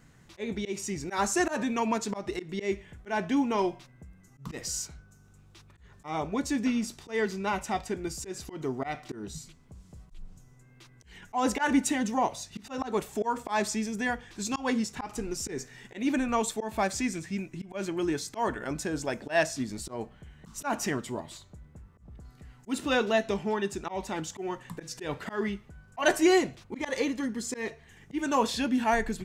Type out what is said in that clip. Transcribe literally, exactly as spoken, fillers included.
A B A season. Now, I said I didn't know much about the A B A, but I do know this. Um, which of these players is not top ten assists for the Raptors? Oh, it's got to be Terrence Ross. He played like, what, four or five seasons there? There's no way he's top ten assists. And even in those four or five seasons, he, he wasn't really a starter until his, like, last season. So, it's not Terrence Ross. Which player led the Hornets in all-time scoring? That's Steph Curry. Oh, that's the end. We got an eighty-three percent. Even though it should be higher because we